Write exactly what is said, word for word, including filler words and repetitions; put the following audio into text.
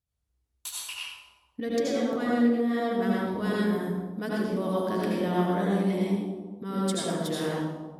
Lutino kwan gingaro bang kwan ma kiboko ka kiloko rangine ma ocwak ocwak.